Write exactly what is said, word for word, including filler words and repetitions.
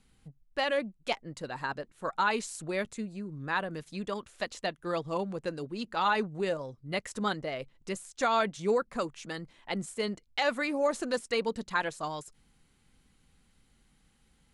Better get into the habit, for I swear to you, madam, if you don't fetch that girl home within the week, I will, next Monday, discharge your coachman and send every horse in the stable to Tattersall's.